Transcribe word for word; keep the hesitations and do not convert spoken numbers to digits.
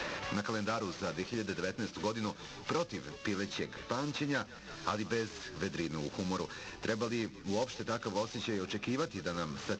na kalendaru za dve hiljade devetnaestu godinu protiv pilećeg pamćenja, ali bez vedrinu u humoru. Treba li uopšte takav osjećaj očekivati da nam